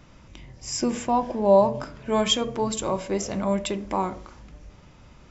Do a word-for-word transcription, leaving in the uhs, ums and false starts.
Suffolk Walk, Rochor Post Office and Orchard Park.